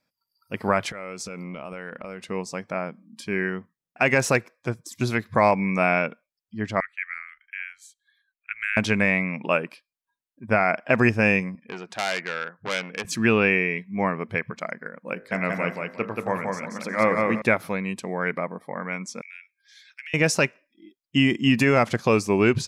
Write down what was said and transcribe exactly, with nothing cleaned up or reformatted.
like retros and other other tools like that too. I guess like the specific problem that you're talking about is imagining like that everything is a tiger when it's really more of a paper tiger, like kind, kind of, of like, like, like the, the performance. performance. Like, oh, oh, we definitely need to worry about performance. And I, mean, I guess like you, you do have to close the loops.